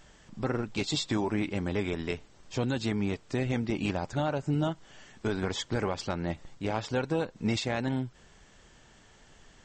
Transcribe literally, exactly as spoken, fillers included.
bir geçiş döwri emele geldi. Şonda jemiyetde hem de ilatyň arasynda özgörüşler başlandy. Ýaşlarda neşäniň